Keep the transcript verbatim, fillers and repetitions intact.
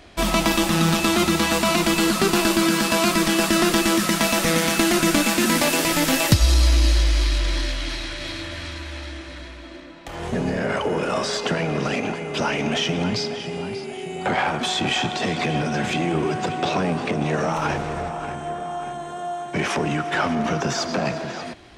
In their oil strangling flying machines, perhaps you should take another view with the plank in your eye before you come for the speck.